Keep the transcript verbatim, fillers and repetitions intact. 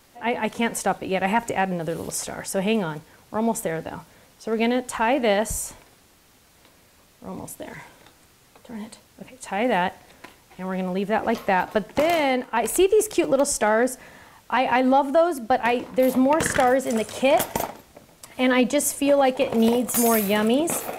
I, I can't stop it yet. I have to add another little star. So hang on. We're almost there though. So we're gonna tie this. We're almost there. Darn it. Okay, tie that. And we're gonna leave that like that. But then, I see these cute little stars. I, I love those, but I there's more stars in the kit. And I just feel like it needs more yummies.